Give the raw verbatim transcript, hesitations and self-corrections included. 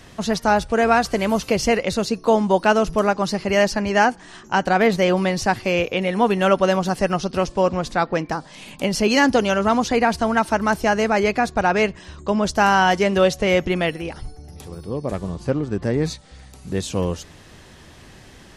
Estas pruebas tenemos que ser, eso sí, convocados por la Consejería de Sanidad a través de un mensaje en el móvil. No lo podemos hacer nosotros por nuestra cuenta. Enseguida, Antonio, nos vamos a ir hasta una farmacia de Vallecas para ver cómo está yendo este primer día. Sobre todo para conocer los detalles de esos